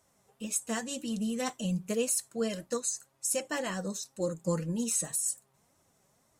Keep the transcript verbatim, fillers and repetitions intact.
Está dividida en tres puertos separados por cornisas.